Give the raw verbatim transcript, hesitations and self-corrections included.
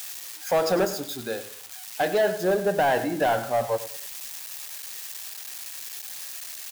فاطمه ستوده: اگر جلد بعدی در کار باشه